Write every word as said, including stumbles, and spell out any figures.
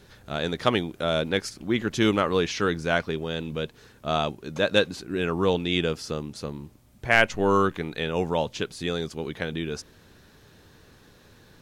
uh, in the coming uh, next week or two. I'm not really sure exactly when, but uh, that that's in a real need of some some patchwork and, and overall chip sealing is what we kind of do to